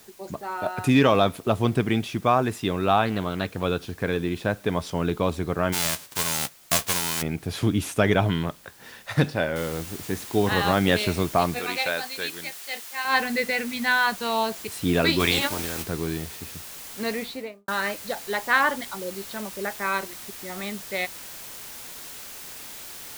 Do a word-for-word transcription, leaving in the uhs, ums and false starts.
Ci Ma, eh, ti possa... dirò, la, la fonte principale sì, è online, ma non è che vado a cercare le ricette, ma sono le cose che ormai mi escono autonomamente su Instagram. Cioè, se scorro Ah, ormai mi esce ok. Sì, poi soltanto magari quando ricette, inizi a quindi cercare un determinato... Sì. sì, Poi io l'algoritmo diventa così, sì, sì. non riuscirei mai... Già, la carne... Allora, diciamo che la carne effettivamente